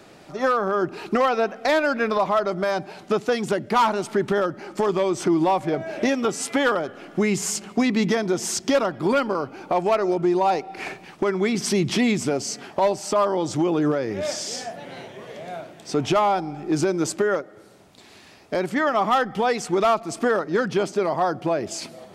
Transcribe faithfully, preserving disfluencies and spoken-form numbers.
The ear heard, nor that entered into the heart of man, the things that God has prepared for those who love him. In the Spirit, we, we begin to get a glimmer of what it will be like when we see Jesus, all sorrows will erase. So John is in the Spirit. And if you're in a hard place without the Spirit, you're just in a hard place.